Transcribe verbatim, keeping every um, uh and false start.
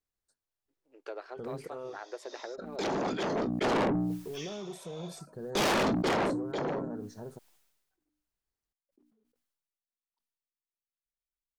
انت دخلت طب انت اصلا الهندسه دي حاببها ولا لا؟ والله بص هو نفس الكلام يعني في ثانوية عامة أنا مش عارف